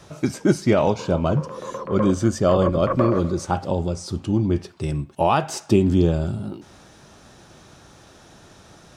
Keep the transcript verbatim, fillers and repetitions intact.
Es ist ja auch charmant und es ist ja auch in Ordnung und es hat auch was zu tun mit dem Ort, den wir